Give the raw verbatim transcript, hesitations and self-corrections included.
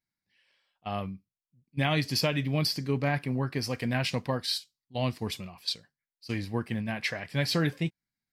Um, now he's decided he wants to go back and work as like a national parks law enforcement officer. So he's working in that track. And I started thinking,